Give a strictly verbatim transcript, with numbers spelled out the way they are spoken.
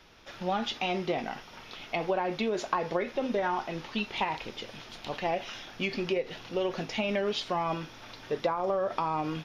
lunch and dinner. And what I do is I break them down and pre-package it. Okay, you can get little containers from the dollar um,